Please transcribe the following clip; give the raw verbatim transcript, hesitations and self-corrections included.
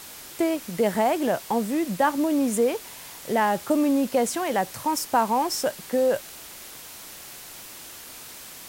des règles en vue d'harmoniser la communication et la transparence que